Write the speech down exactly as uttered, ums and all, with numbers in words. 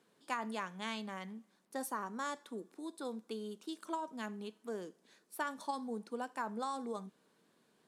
การอย่างง่ายนั้นจะสามารถถูกผู้โจมตีที่ครอบงำเน็ตเวิร์กสร้างข้อมูลธุรกรรมล่อลวง